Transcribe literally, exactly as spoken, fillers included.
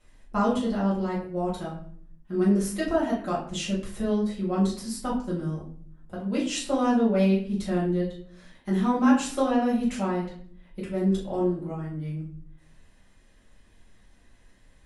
spouted out like water, and when the skipper had got the ship filled, he wanted to stop the mill. But whichsoever way he turned it, and how much soever he tried, it went on grinding.